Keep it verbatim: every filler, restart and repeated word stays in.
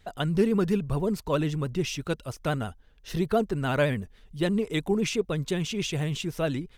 अंधेरीमधील भवन्स कॉलेजमध्ये शिकत असताना श्रीकांत नारायण यांनी एकोणीसशे पंचाऐंशी शहाऐंशी साली